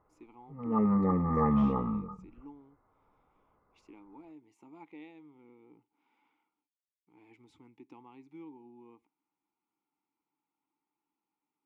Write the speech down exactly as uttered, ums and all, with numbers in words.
c'est vraiment plat, c'est long. J'étais là, ouais, mais ça va quand même. Euh... Ouais, je me souviens de Peter Marisburg où... Euh...